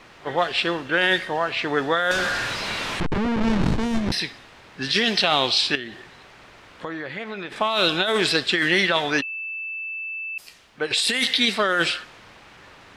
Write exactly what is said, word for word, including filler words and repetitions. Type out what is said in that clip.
or what she would drink, or what she would wear. The Gentiles see. For your heavenly Father knows that you need all these. But seek ye first